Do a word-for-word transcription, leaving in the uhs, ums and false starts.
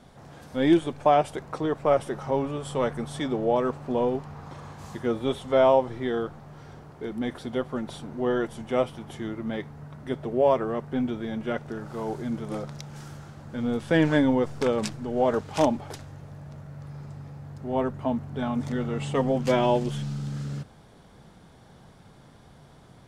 And I use the plastic, clear plastic hoses so I can see the water flow, because this valve here, it makes a difference where it's adjusted to to make get the water up into the injector, go into the, and the same thing with um, the water pump. Water pump down here, there's several valves.